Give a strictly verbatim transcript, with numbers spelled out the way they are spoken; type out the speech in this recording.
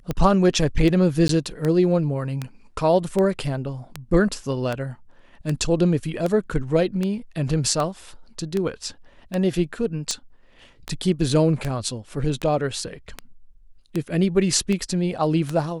Upon which I paid him a visit early one morning, called for a candle, burnt the letter, and told him if he ever could write me and himself, to do it, and if he couldn't, to keep his own counsel for his daughter's sake. If anybody speaks to me, I'll leave the house.